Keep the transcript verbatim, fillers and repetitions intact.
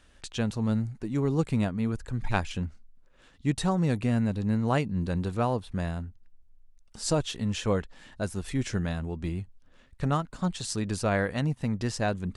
gentlemen, that you are looking at me with compassion. You tell me again that an enlightened and developed man, such, in short, as the future man will be, cannot consciously desire anything disadvantageous